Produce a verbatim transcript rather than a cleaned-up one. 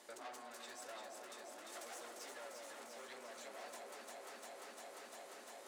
Pe anul acesta, o să obțină un podium același.